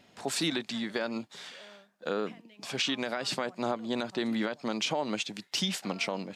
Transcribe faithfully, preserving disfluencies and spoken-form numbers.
Profile, die werden äh, verschiedene Reichweiten haben, je nachdem, wie weit man schauen möchte, wie tief man schauen möchte.